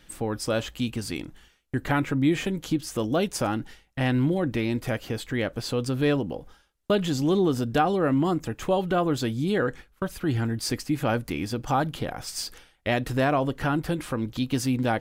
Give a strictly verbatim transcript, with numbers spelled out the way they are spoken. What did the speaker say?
forward slash Geekazine. Your contribution keeps the lights on and more Day in Tech History episodes available. Pledge as little as a dollar a month or twelve dollars a year for three hundred sixty-five days of podcasts. Add to that all the content from geekazine dot